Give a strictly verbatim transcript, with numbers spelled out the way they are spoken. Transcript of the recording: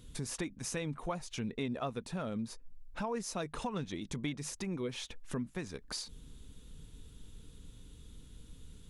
To state the same question in other terms, how is psychology to be distinguished from physics?